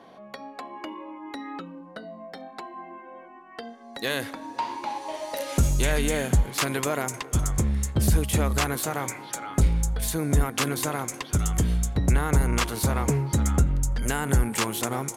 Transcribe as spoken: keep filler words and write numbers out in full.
Yeah, yeah, yeah. 산들바람 스쳐가는 사람 스며드는 사람 나는 어떤 사람 나는 좋은 사람